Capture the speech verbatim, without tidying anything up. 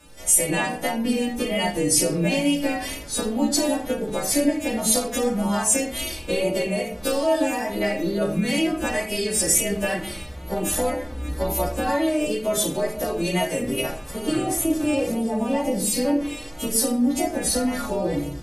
Estelar también tiene atención médica. Son muchas las preocupaciones que a nosotros nos hacen eh, tener todos la, la, los medios para que ellos se sientan confort, confortables y por supuesto bien atendidos. Quiero decir que me llamó la atención que son muchas personas jóvenes.